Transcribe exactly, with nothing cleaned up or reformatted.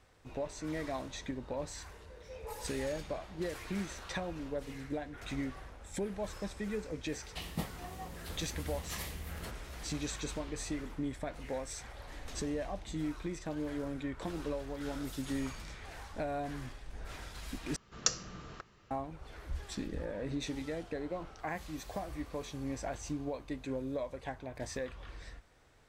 bossing it, I'll just do the boss. So yeah, but yeah, please tell me whether you'd like me to do full boss quest videos or just just the boss. So you just, just want to see me fight the boss. So yeah, up to you. Please tell me what you want to do. Comment below what you want me to do. Um, now, so yeah, he should be good. There we go. I have to use quite a few potions in this. I see what did do a lot of attack, like I said.